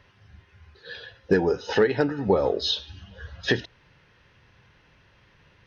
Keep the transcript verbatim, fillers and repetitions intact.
There were three hundred wells, fifty